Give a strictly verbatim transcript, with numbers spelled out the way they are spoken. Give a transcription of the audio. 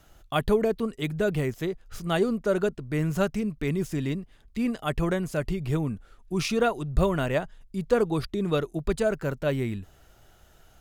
आठवड्यातून एकदा घ्यायचे स्नायूंतर्गत बेन्झाथीन पेनिसिलिन तीन आठवड्यांसाठी घेऊन उशिरा उद्भवणाऱ्या इतर गोष्टींवर उपचार करता येईल.